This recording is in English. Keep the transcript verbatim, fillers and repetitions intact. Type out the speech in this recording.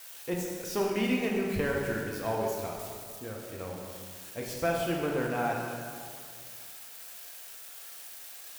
It's so meeting a new character is always tough. Yeah. You know, especially when they're not